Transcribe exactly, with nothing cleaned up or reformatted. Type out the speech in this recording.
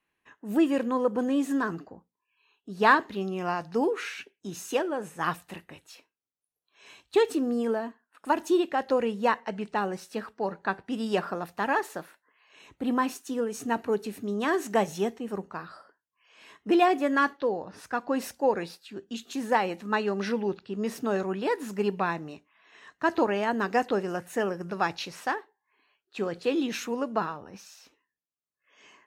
вывернула бы наизнанку, я приняла душ и села завтракать. Тетя Мила, в квартире которой я обитала с тех пор, как переехала в Тарасов, примостилась напротив меня с газетой в руках. Глядя на то, с какой скоростью исчезает в моем желудке мясной рулет с грибами, который она готовила целых два часа, тетя лишь улыбалась.